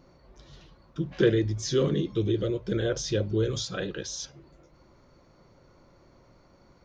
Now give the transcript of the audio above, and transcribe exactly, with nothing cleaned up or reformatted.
Tutte le edizioni dovevano tenersi a Buenos Aires.